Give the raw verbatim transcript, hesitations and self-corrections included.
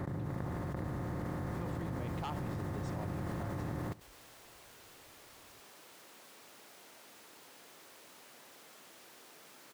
Feel free to make copies of this audio content.